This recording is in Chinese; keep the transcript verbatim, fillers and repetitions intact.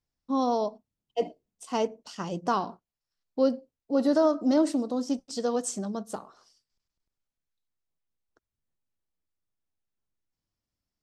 然后才才排到。我我觉得没有什么东西值得我起那么早。